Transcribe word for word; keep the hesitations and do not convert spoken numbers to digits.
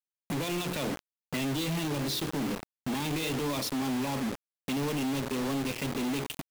gonna taw en jeehan wadde sukude nange e dow asman labɗo ene woni nagge wonde hedde lekki